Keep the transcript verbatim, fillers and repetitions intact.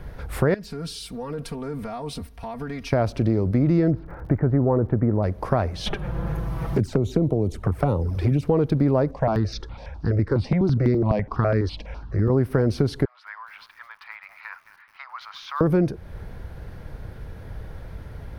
Francis wanted to live vows of poverty, chastity, obedience because he wanted to be like Christ. It's so simple, it's profound. He just wanted to be like Christ, and because he was being like Christ, the early Franciscans, they were just imitating him. He was a servant